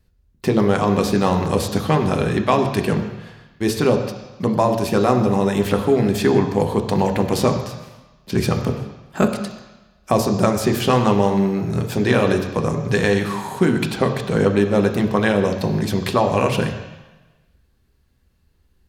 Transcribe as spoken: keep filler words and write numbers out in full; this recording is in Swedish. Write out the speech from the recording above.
till och med andra sidan Östersjön här i Baltikum. Visste du att de baltiska länderna hade inflation i fjol på sjutton till arton procent till exempel? Högt. Alltså den siffran när man funderar lite på den, det är ju sjukt högt och jag blir väldigt imponerad att de liksom klarar sig.